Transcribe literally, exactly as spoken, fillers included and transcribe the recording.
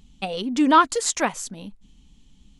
A. Do not distress me.